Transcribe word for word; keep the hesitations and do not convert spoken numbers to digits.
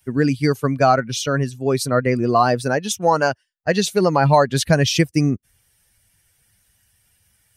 to really hear from God or discern his voice in our daily lives. And I just want to, I just feel in my heart just kind of shifting